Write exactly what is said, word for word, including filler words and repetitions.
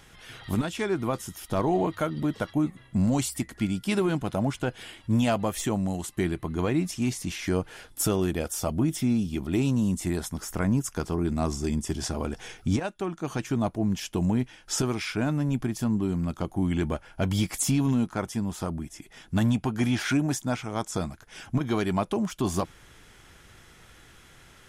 В начале двадцать второго как бы такой мостик перекидываем, потому что не обо всем мы успели поговорить. Есть еще целый ряд событий, явлений, интересных страниц, которые нас заинтересовали. Я только хочу напомнить, что мы совершенно не претендуем на какую-либо объективную картину событий, на непогрешимость наших оценок. Мы говорим о том, что за...